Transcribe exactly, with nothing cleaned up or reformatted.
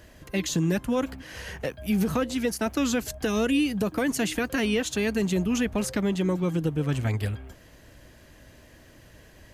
Action Network i wychodzi więc na to, że w teorii do końca świata i jeszcze jeden dzień dłużej Polska będzie mogła wydobywać węgiel.